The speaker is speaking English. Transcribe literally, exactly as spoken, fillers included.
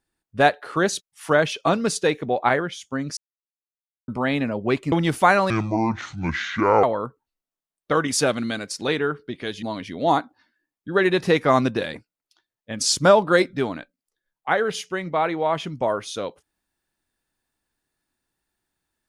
That crisp, fresh, unmistakable Irish Spring brain and awaken when you finally emerge from the shower thirty-seven minutes later, because as long as you want, you're ready to take on the day and smell great doing it. Irish Spring Body Wash and Bar Soap.